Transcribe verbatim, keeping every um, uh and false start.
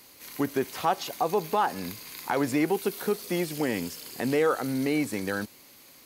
With the touch of a button, I was able to cook these wings, and they are amazing. They're